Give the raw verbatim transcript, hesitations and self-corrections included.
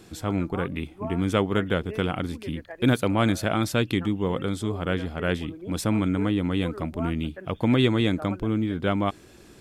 samun kuɗaɗe domin zaburar da tattalin arziki. Ina tsammanin sai an sake duba waɗansu haraji-haraji musamman na maye-mayen kamfanoni. Akwai maye-mayen kamfanoni da dama